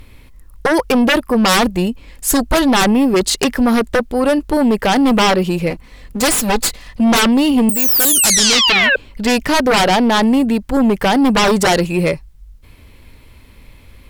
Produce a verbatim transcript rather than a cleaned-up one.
ਉਹ ਇੰਦਰ ਕੁਮਾਰ ਦੀ ਸੁਪਰ ਨਾਨੀ ਵਿੱਚ ਇੱਕ ਮਹੱਤਵਪੂਰਨ ਭੂਮਿਕਾ ਨਿਭਾ ਰਹੀ ਹੈ, ਜਿਸ ਵਿੱਚ ਨਾਮੀ ਹਿੰਦੀ ਫਿਲਮ ਅਭਿਨੇਤਰੀ ਰੇਖਾ ਦੁਆਰਾ ਨਾਨੀ ਦੀ ਭੂਮਿਕਾ ਨਿਭਾਈ ਜਾ ਰਹੀ ਹੈ।